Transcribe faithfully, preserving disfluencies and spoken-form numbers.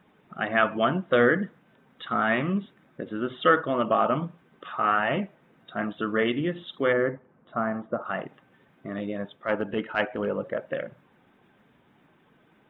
I have one third times, this is a circle on the bottom, pi times the radius squared times the height. And again, it's probably the big height that we look at there.